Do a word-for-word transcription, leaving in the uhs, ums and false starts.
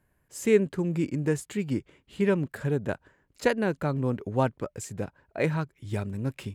ꯁꯦꯟ-ꯊꯨꯝꯒꯤ ꯏꯟꯗꯁꯇ꯭ꯔꯤꯒꯤ ꯍꯤꯔꯝ ꯈꯔꯗ ꯆꯠꯅ-ꯀꯥꯡꯂꯣꯟ ꯋꯥꯠꯄ ꯑꯁꯤꯗ ꯑꯩꯍꯥꯛ ꯌꯥꯝꯅ ꯉꯛꯈꯤ ꯫